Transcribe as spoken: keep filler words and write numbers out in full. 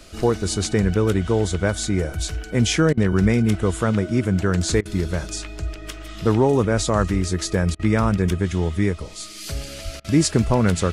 support the sustainability goals of F C Vs, ensuring they remain eco-friendly even during safety events. The role of S R Vs extends beyond individual vehicles. These components are